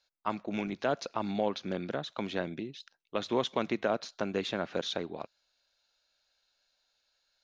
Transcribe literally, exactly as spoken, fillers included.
Amb comunitats amb molts membres, com ja hem vist, les dues quantitats tendeixen a fer-se igual.